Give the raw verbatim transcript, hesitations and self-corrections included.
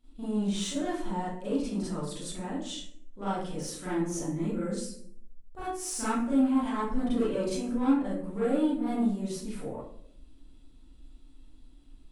He should have had eighteen toes to stretch, like his friends and neighbors, but something had happened to the eighteenth one a great many years before.